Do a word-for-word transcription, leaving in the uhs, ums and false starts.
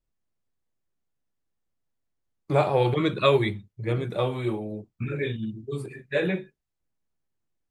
لا هو جامد قوي، جامد قوي، وكمان الجزء الثالث.